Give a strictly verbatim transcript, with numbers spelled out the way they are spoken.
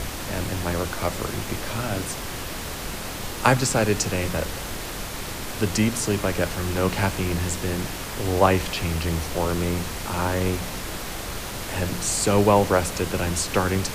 and in my recovery, because I've decided today that the deep sleep I get from no caffeine has been life-changing for me. I am so well rested that I'm starting to